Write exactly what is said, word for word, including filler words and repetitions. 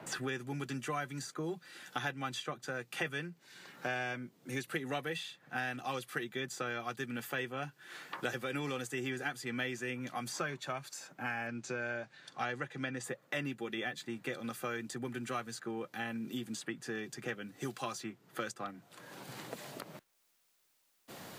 with Wimbledon driving school. I had my instructor Kevin. Um, he was pretty rubbish and I was pretty good, so I did him a favour. But in all honesty, he was absolutely amazing. I'm so chuffed, and uh, I recommend this to anybody. Actually get on the phone to Wimbledon driving school and even speak to, to Kevin. He'll pass you first time.